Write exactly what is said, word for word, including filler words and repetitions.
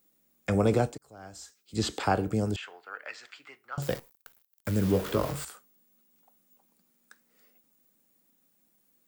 And when I got to class, he just patted me on the shoulder as if he did nothing and then walked off.